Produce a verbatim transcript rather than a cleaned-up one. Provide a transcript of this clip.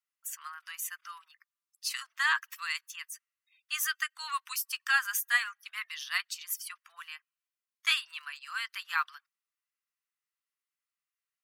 молодой садовник. Чудак твой отец. Из-за такого пустяка заставил тебя бежать через все поле. Да и не мое это яблоко.